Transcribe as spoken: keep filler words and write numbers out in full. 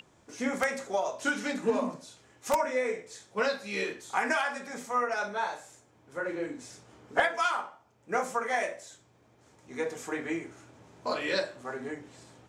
vinte-quatro. vinte-quatro. forty-eight. quarenta e oito. I know how to do for uh, math. Very good. Hey Bob! Don't forget, you get the free beer. Oh yeah. Very good.